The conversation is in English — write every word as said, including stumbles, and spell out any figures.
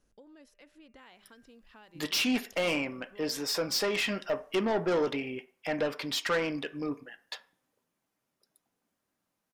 Almost every day, hunting parties... The chief aim is the sensation of immobility and of constrained movement.